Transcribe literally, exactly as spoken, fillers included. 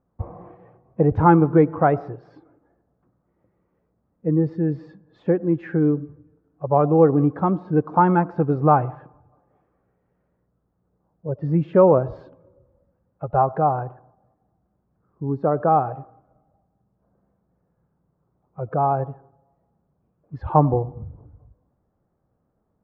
at a time of great crisis. And this is certainly true of our Lord. When He comes to the climax of His life, what does He show us about God? Who is our God? Our God is humble.